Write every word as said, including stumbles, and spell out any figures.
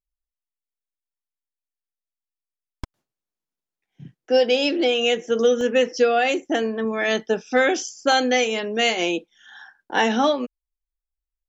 Good evening, it's Elizabeth Joyce, and we're at the first Sunday in May. I hope